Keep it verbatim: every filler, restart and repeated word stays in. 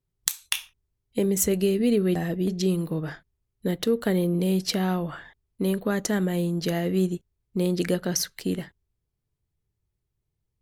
Emisege ebiri bwe abijingoba natuuka ne nneekyawa ne nkwata amayinja abiri ne njigakasukira.